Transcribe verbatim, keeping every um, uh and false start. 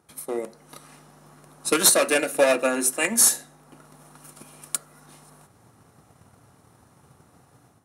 before. So just identify those things.